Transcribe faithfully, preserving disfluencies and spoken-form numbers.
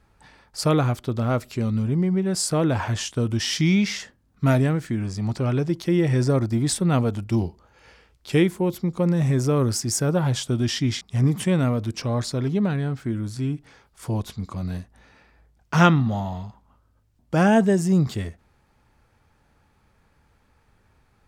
سال هفتاد و هفت کیانوری میمیره، سال هشتاد و شش مریم فیروزی متولد کی هزار و دویست و نود و دو، کی فوت میکنه هزار و سیصد و هشتاد و شش، یعنی توی نود و چهار سالگی مریم فیروزی فوت میکنه. اما بعد از این که